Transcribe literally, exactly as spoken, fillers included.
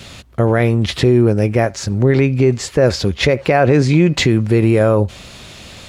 arranged too, and they got some really good stuff. So check out his YouTube video.